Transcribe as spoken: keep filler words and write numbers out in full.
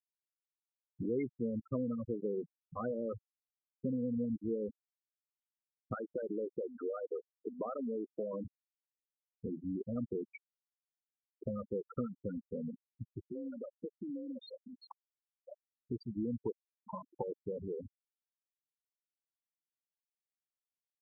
waveform coming off of a I R twenty-one ten high side, low side driver. The bottom waveform is the amperage coming off of a current transformer. It's running about fifty nanoseconds. This is the input pulse right here.